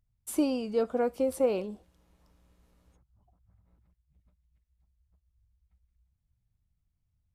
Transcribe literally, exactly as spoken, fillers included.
Sí, yo creo que es él.